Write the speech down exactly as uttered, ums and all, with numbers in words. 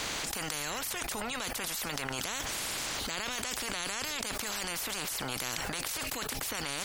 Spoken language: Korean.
텐데요. 술 종류 맞춰주시면 됩니다. 나라마다 그 나라를 대표하는 술이 있습니다. 멕시코 특산의